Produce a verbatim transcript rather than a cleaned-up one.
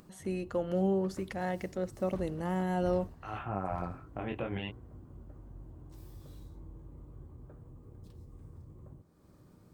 así con música, que todo esté ordenado. Ajá, a mí también.